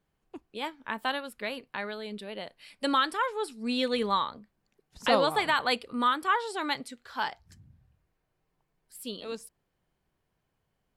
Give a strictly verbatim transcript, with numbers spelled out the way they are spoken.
Yeah, I thought it was great. I really enjoyed it. The montage was really long. So I will long. say that, like, montages are meant to cut scenes. It was